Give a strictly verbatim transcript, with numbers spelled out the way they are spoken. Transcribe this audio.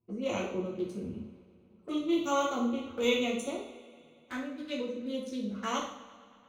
জি, আর কোনো কিছু নেই। খিচুড়ি খাওয়া কমপ্লিট হয়ে গেছে। আমি দিকে বসে দিয়েছি ভাত।